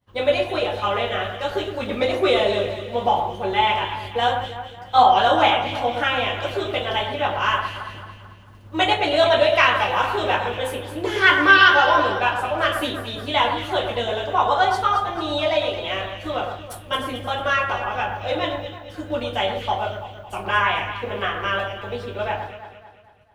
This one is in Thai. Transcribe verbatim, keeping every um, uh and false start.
ยังไม่ได้คุยกับเขาเลยนะก็คือกูยังไม่ได้คุยอะไรเลยมาบอกคนแรกอ่ะแล้วอ๋อแล้วแหวนที่เขาให้อ่ะก็คือเป็นอะไรที่แบบว่าไม่ได้เป็นเรื่องมาด้วยกันแต่ว่าคือแบบมันเป็นสิ่งที่นานมากแล้วว่าเหมือนแบบสักประมาณสี่ปีที่แล้วที่เคยไปเดินแล้วก็บอกว่าเออชอบอันนี้อะไรอย่างเงี้ยคือแบบมันซิมเปิลมากแต่ว่าแบบเอ้ยมันคือกูดีใจที่เขาแบบจำได้อ่ะคือมันนานมากแล้วก็ไม่คิดว่าแบบ